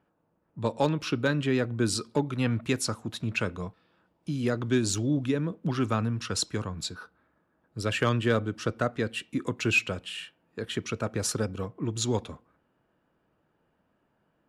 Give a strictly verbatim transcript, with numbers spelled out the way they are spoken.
Bo on przybędzie jakby z ogniem pieca hutniczego i jakby z ługiem używanym przez piorących. Zasiądzie, aby przetapiać i oczyszczać, jak się przetapia srebro lub złoto.